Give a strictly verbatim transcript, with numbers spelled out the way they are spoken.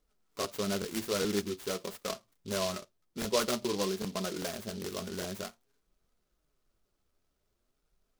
katsoa näitä isoja yrityksiä, koska ne on, ne koetaan turvallisempana yleensä, niillä on yleensä